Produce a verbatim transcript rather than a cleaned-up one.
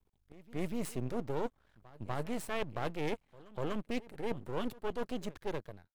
P ᱵᱷᱤ ᱥᱤᱱᱫᱷᱩ ᱫᱚ ᱵᱟᱜᱮ ᱥᱟᱭ ᱵᱟᱜᱮ ᱚᱞᱤᱢᱯᱤᱠ ᱨᱮ ᱵᱨᱚᱧᱡ ᱯᱚᱫᱚᱠ ᱮ ᱡᱤᱛᱠᱟᱹᱨ ᱟᱠᱟᱱᱟ।